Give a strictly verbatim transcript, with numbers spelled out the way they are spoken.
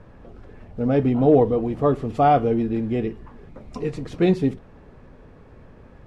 There may be more, but we've heard from five of you that didn't get it. It's expensive.